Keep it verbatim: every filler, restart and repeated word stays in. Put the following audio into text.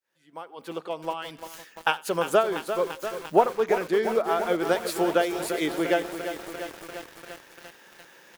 You might want to look online at some of those. But what we're going to do uh, over the next four days is we're going